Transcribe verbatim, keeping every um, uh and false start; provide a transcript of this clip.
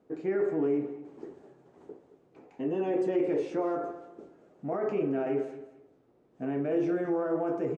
carefully, and then I take a sharp marking knife and I measure in where I want the